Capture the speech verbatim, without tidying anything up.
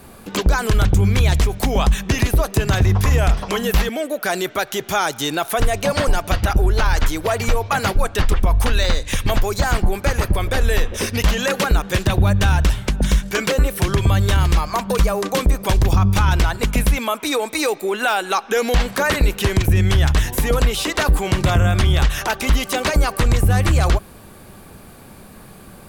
Tugano natumia chukua, bili zote nalipia. Mwenyezi Mungu kanipa kipaji, nafanya gemu napata ulaji. Waliobana wote tupakule, mambo yangu mbele kwa mbele. Nikilewa napenda wadada, pembeni fuluma nyama. Mambo ya ugombi kwangu hapana, nikizima mbio mbio kulala. Demu mkali nikimzimia, sioni shida kumgaramia. Akijichanganya kunizalia